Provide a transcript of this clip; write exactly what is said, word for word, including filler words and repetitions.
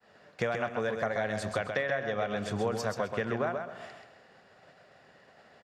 que van a poder cargar en su cartera, llevarla en su bolsa a cualquier lugar.